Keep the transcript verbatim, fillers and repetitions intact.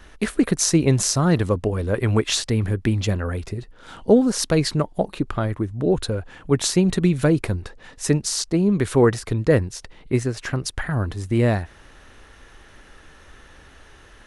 If we could see inside of a boiler in which steam had been generated, all the space not occupied with water would seem to be vacant, since steam before it is condensed is as transparent as the air.